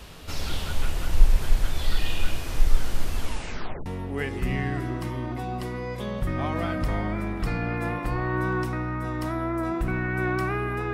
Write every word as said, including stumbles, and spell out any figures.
With you. All right, boy.